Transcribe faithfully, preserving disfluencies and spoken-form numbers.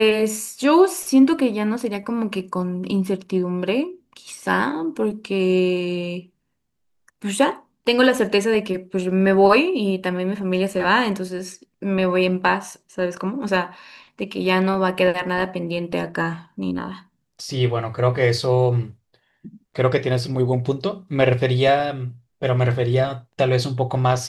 Pues yo siento que ya no sería como que con incertidumbre, quizá, porque pues ya tengo la certeza de que pues me voy y también mi familia se va, entonces me voy en paz, ¿sabes cómo? O sea, de que ya no va a quedar nada pendiente acá ni nada. Sí, bueno, creo que eso, mm, creo que tienes muy buen punto. Me refería, mm, pero me refería tal vez un poco más